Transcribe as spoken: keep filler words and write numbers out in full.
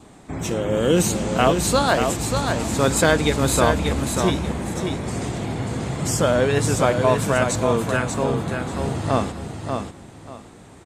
Just outside. Outside. So I decided to get myself to get myself tea. tea. So this is so like off-ramp school, down school, down school. Oh, oh.